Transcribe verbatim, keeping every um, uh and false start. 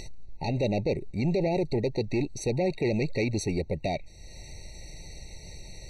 அந்த நபர் இந்த வார தொடக்கத்தில் செவ்வாய்க்கிழமை கைது செய்யப்பட்டார்.